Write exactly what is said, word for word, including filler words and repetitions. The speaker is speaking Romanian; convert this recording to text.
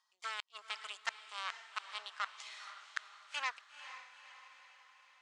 de integritate academică.